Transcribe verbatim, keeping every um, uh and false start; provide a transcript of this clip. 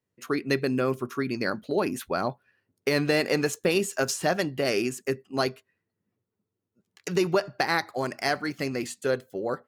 treat, they've been known for treating their employees well. And then in the space of seven days, it like they went back on everything they stood for.